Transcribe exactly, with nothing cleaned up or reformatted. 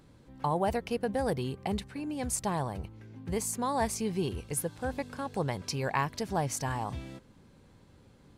All-weather capability and premium styling, this small S U V is the perfect complement to your active lifestyle.